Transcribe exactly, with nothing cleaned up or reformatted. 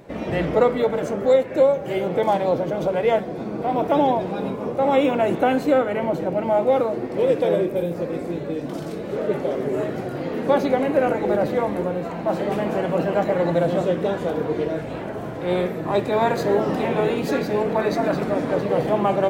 del propio presupuesto y hay un tema de negociación salarial. Estamos, estamos, estamos ahí a una distancia, veremos si nos ponemos de acuerdo. ¿Dónde está la diferencia, presidente? ¿Dónde está? Básicamente la recuperación, me parece. Básicamente el porcentaje de recuperación. ¿No se alcanza a recuperar? Eh, hay que ver según quién lo dice y según cuál es la, situ la situación macro.